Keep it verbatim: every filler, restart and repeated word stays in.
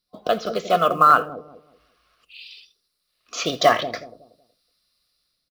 Penso che sia normale. Sì, certo.